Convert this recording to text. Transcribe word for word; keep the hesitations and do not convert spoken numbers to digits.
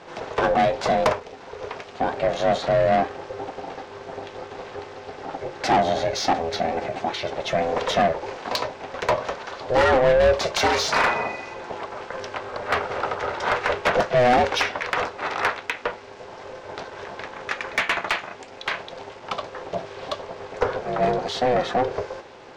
and eighteen. That gives us the, uh, tells us it's seventeen if it flashes between the two. Now we need to test the pH. We'll be able to see this one.